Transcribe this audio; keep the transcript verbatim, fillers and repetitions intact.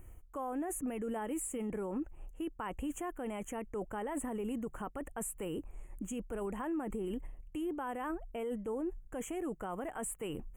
Corners medullaris syndrome ही पाठीच्या कण्याच्या टोकाला झालेली दुखापत असते जी प्रौढांमधील टी बारा एल दोन कशेरुकावर असते.